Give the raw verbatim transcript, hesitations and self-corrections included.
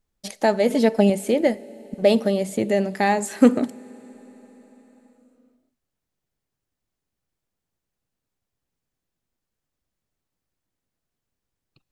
Acho que talvez seja conhecida, bem conhecida no caso.